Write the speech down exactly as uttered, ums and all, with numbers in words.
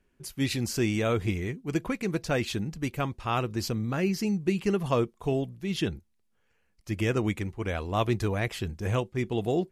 It's Vision C E O here with a quick invitation to become part of this amazing beacon of hope called Vision. Together we can put our love into action to help people of all